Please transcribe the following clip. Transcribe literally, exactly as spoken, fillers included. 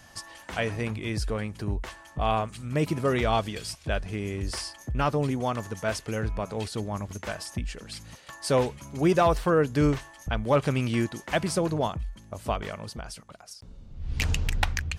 I think is going to um, make it very obvious that he's not only one of the best players, but also one of the best teachers. So without further ado, I'm welcoming you to episode one of Fabiano's Masterclass.